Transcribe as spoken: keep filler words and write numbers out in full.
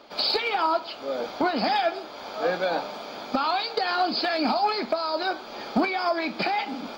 seance with him, Amen. Bowing down, saying, Holy Father, we are repentant